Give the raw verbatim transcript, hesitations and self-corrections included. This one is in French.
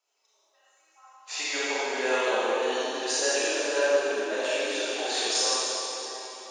Figure populaire dans le pays, le statue notable de Matthieu se trouve sur Saint-Denis.